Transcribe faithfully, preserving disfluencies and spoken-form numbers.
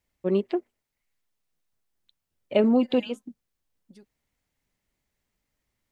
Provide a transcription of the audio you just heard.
Bonito. Es muy turístico. Yo